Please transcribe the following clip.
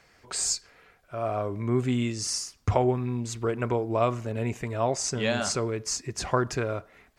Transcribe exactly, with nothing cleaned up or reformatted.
books, uh, movies, poems written about love than anything else. And yeah. so it's, it's hard to